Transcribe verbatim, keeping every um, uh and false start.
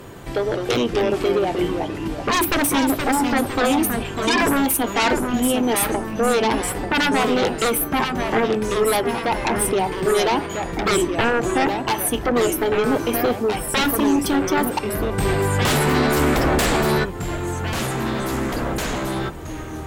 todo el borde de arriba. Estás haciendo un hot place y lo voy a sacar bien hasta afuera para darle esta ondulladita hacia afuera del ojo, así como lo están viendo. Esto es muy fácil, muchachas. Esto es muy fácil.